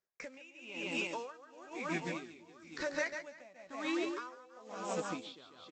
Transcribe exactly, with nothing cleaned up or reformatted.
comedian, or movie review. Connect with three hour philosophy show